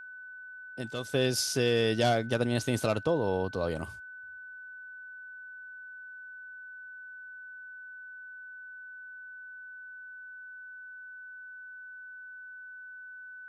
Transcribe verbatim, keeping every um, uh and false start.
Entonces, eh, ¿ya, ya terminaste de instalar todo o todavía no?